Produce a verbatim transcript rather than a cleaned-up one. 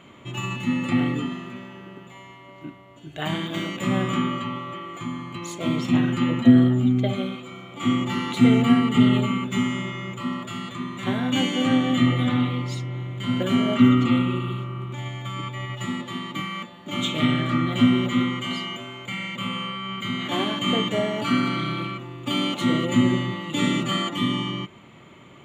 And Baba says happy birthday to you. Have a nice birthday, Janet. Happy birthday to you.